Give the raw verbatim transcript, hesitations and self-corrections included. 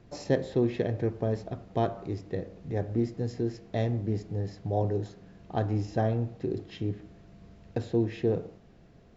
sets social enterprise apart is that their businesses and business models are designed to achieve a social